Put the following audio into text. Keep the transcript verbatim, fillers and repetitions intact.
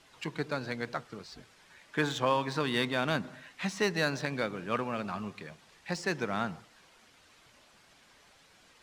좋겠다는 생각이 딱 들었어요. 그래서 저기서 얘기하는 헤세드에 대한 생각을 여러분하고 나눌게요. 헤세드란